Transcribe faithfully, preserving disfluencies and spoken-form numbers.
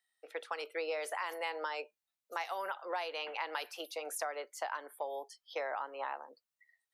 for twenty-three years. And then my, my own writing and my teaching started to unfold here on the island.